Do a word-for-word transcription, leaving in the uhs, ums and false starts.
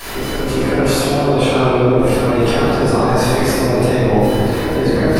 He kind of swallowed the shot of the he kept his eyes fixed on the table. His grip